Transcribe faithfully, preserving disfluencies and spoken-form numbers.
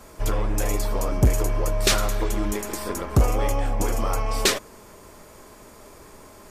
Throw names for a nigga one time for you niggas in the phone with my